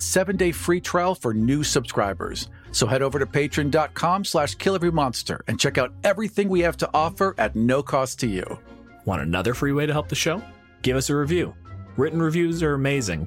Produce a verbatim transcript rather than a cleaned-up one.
seven-day free trial for new subscribers. So head over to patreon.com slash kill every monster and check out everything we have to offer at no cost to you. Want another free way to help the show? Give us a review. Written reviews are amazing,